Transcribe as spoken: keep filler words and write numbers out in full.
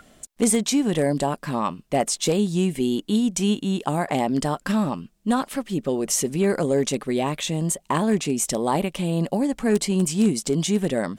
Visit Juvederm dot com. That's J U V E D E R M dot com. Not for people with severe allergic reactions, allergies to lidocaine, or the proteins used in Juvederm.